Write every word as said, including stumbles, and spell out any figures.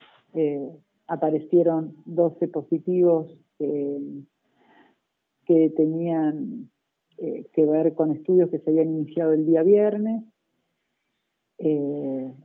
eh, aparecieron doce positivos eh, que tenían eh, que ver con estudios que se habían iniciado el día viernes. Eh,